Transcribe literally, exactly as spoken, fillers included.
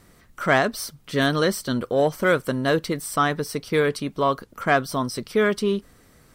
Krebs, journalist and author of the noted cybersecurity blog Krebs on Security,